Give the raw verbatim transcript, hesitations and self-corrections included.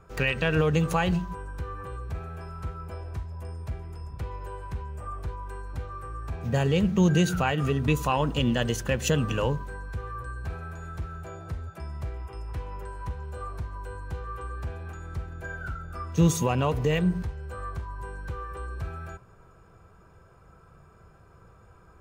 Creator loading file. The link to this file will be found in the description below. Choose one of them.